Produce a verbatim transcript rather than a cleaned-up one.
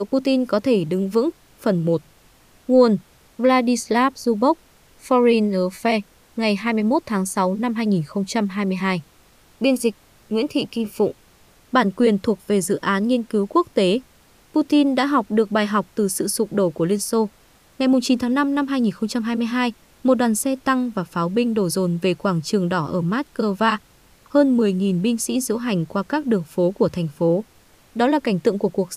Putin có thể đứng vững. Phần một. Nguồn: Vladislav Zubok, Foreign Affairs, ngày hai mươi mốt tháng sáu năm hai nghìn không trăm hai mươi hai. Biên dịch: Nguyễn Thị Kim Phụng. Bản quyền thuộc về dự án nghiên cứu quốc tế. Putin đã học được bài học từ sự sụp đổ của Liên Xô. Ngày chín tháng năm năm hai nghìn không trăm hai mươi hai, một đoàn xe tăng và pháo binh đổ dồn về quảng trường đỏ ở Moscow. Hơn mười nghìn binh sĩ diễu hành qua các đường phố của thành phố. Đó là cảnh tượng của cuộc